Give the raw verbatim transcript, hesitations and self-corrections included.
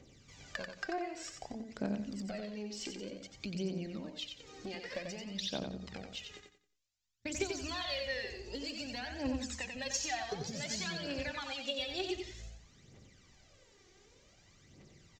Какая скука с больным сидеть, и день и ночь, не отходя ни шагу прочь. Вы все узнали, это легендарное, можно сказать, начало. Начало романа Евгения Онегина.